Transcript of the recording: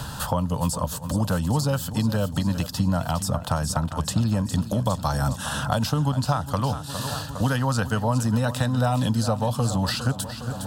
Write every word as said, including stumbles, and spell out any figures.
freuen wir uns auf Bruder Josef in der Benediktiner Erzabtei Sankt Ottilien in Oberbayern. Einen schönen guten Tag. Hallo. Bruder Josef, wir wollen Sie näher kennenlernen in dieser Woche, so Schritt